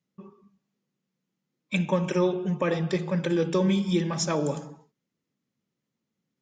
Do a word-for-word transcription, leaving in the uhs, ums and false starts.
Encontró un parentesco entre el otomi y el mazahua.